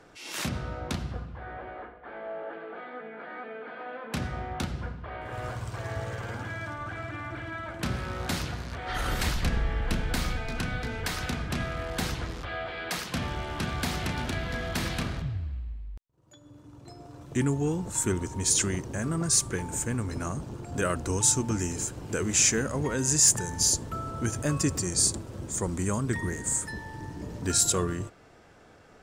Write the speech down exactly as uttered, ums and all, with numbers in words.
In a world filled with mystery and unexplained phenomena, there are those who believe that we share our existence with entities from beyond the grave. This story